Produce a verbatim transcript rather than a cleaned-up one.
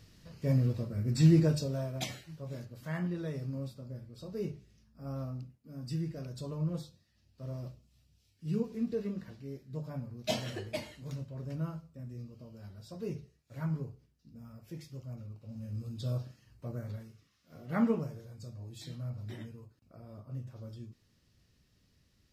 त्यहाँनिर तपाईहरुको जीविका चलाएर तपाईहरुको फ्यामिलीलाई हेर्नुहोस्, तपाईहरुको सबै जीविकालाई चलाउनुहोस्। तर यो इन्टरिम खालके दोकानहरु तपाईहरुले गर्नु पर्दैन। त्यहाँदेखिको तपाईहरुलाई सबै राम्रो फिक्स दोकानहरु पाउने हुनुहुन्छ, तपाईहरुलाई राम्रो भएर जान्छ भविष्यमा भन्ने मेरो अनित थापाज्यू